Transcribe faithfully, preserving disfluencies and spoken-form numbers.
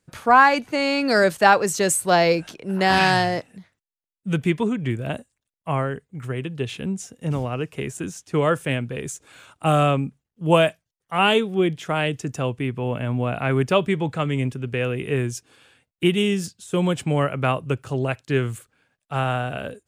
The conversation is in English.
pride thing or if that was just like not. The people who do that are great additions in a lot of cases to our fan base. Um, what I would try to tell people and what I would tell people coming into the Bailey is it is so much more about the collective uh,